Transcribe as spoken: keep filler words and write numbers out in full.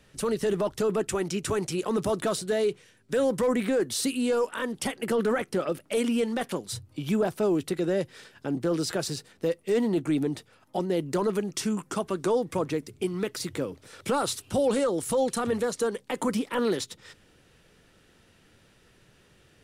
twenty-third of October twenty twenty. On the podcast today, Bill Brodie-Good, C E O and Technical Director of Alien Metals, U F Os ticker there, and Bill discusses their earning agreement on their Donovan two copper gold project in Mexico. Plus, Paul Hill, full-time investor and equity analyst,